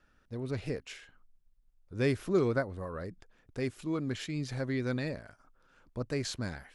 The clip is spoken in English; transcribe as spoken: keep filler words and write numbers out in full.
There was a hitch. They flew, that was all right. They flew in machines heavier than air, but they smashed.